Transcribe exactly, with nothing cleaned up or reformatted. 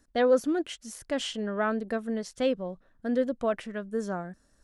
There was much discussion around the governor's table under the portrait of the Tsar.